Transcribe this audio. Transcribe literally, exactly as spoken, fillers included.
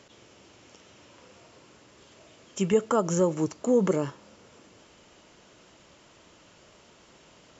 тебя как зовут кобра